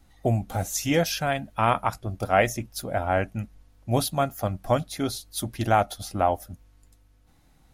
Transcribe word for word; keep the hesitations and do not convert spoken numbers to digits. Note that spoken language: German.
Um Passierschein A achtunddreißig zu erhalten, muss man von Pontius zu Pilatus laufen.